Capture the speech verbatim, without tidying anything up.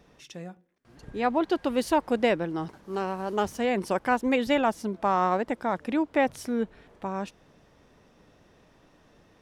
Ja, bolj to visoko debelno, na, na sajenco. Vzela sem pa, veste kaj, kriv pecel, pa